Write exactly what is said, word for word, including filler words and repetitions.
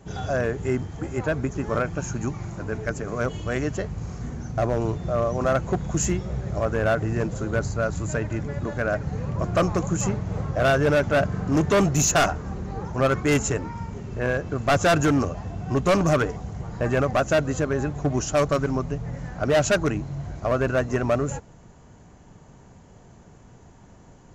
এই এটা বিক্রি করার একটা সুযোগ তাদের কাছে হয়ে গেছে এবং ওনারা খুব খুশি। আমাদের আর্টিজান সুইপার্সরা সোসাইটির লোকেরা অত্যন্ত খুশি। এরা যেন একটা নূতন দিশা ওনারা পেয়েছেন বাঁচার জন্য, নূতনভাবে যেন বাঁচার দিশা পেয়েছেন, খুব উৎসাহ তাদের মধ্যে। আমি আশা করি আমাদের রাজ্যের মানুষ